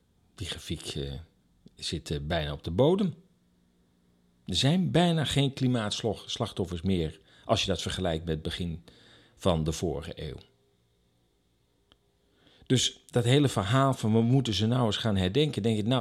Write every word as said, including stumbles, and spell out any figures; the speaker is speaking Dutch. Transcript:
Die grafiek uh, zit uh, bijna op de bodem. Er zijn bijna geen klimaatslachtoffers meer als je dat vergelijkt met het begin van de vorige eeuw. Dus dat hele verhaal van we moeten ze nou eens gaan herdenken, denk ik, nou,